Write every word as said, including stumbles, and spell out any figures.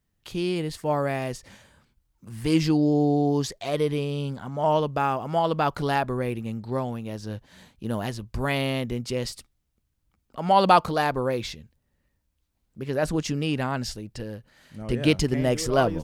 kid as far as visuals, editing. I'm all about I'm all about collaborating and growing as a, you know, as a brand, and just I'm all about collaboration. Because that's what you need, honestly, to no, to yeah. get to the Can't next level.